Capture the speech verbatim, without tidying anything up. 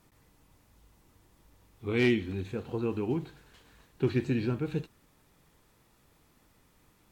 Oui, je venais de faire trois heures de route, donc j'étais déjà un peu fatigué.